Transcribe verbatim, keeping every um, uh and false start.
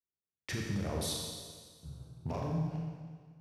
Türken raus. Warum?